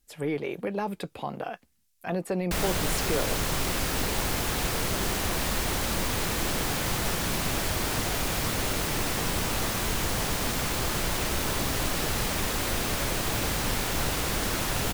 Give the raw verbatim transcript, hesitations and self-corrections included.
really. We love to ponder, and it's an important skill.